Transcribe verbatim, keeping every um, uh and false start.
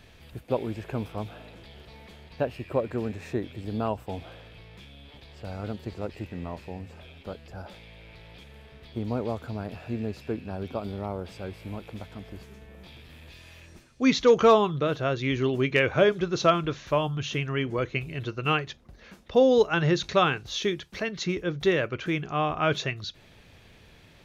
this block we just come from. It's actually quite a good one to shoot because it's a malform. So I don't particularly like keeping malforms, but uh, he might well come out, even though he's spooked now. We've got another hour or so, so he might come back onto this. We stalk on, but as usual we go home to the sound of farm machinery working into the night. Paul and his clients shoot plenty of deer between our outings.